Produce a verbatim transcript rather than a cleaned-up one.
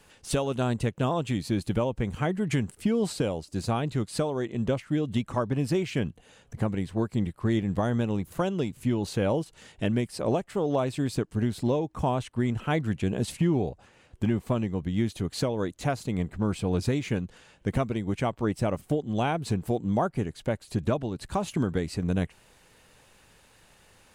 Celodyne Technologies is developing hydrogen fuel cells designed to accelerate industrial decarbonization. The company is working to create environmentally friendly fuel cells and makes electrolyzers that produce low-cost green hydrogen as fuel. The new funding will be used to accelerate testing and commercialization. The company, which operates out of Fulton Labs in Fulton Market, expects to double its customer base in the next